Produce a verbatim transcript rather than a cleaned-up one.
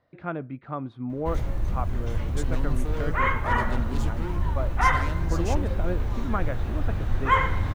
it kind of becomes more popular. There's like a resurgence of the nineties, but for the longest time, keep in mind, guys, she was like a big